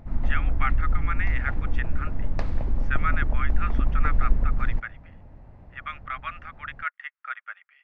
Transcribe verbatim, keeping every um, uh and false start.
ଯେଉଁ ପାଠକମାନେ ଏହାକୁ ଚିହ୍ନନ୍ତି ସେମାନେ ବୈଧ ସୂଚନା ପ୍ରାପ୍ତ କରିପାରିବେ ଏବଂ ପ୍ରବନ୍ଧଗୁଡ଼ିକ ଠିକ୍ କରିପାରିବେ।